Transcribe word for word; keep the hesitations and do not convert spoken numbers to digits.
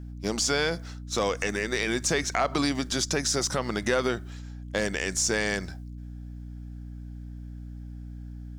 You know what I'm saying? So, and, and, and it takes, I believe it just takes us coming together and, and saying,